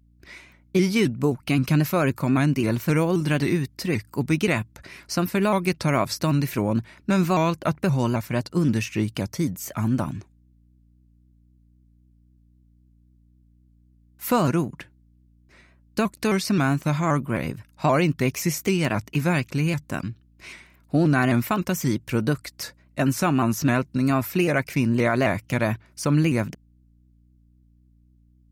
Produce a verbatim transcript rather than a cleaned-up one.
I ljudboken kan det förekomma en del föråldrade uttryck och begrepp som förlaget tar avstånd ifrån men valt att behålla för att understryka tidsandan. Förord. doktor Samantha Hargrave har inte existerat i verkligheten. Hon är en fantasiprodukt, en sammansmältning av flera kvinnliga läkare som levde